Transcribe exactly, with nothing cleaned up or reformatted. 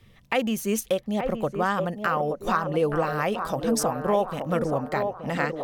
ไอ้ Disease X เนี่ยปรากฏว่ามันเอาความเลวร้ายของทั้งสองโรคเนี่ยมารวมกันนะคะ